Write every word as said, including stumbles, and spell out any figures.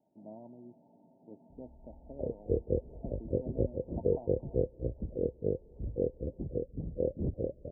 Mommy was just a herald of the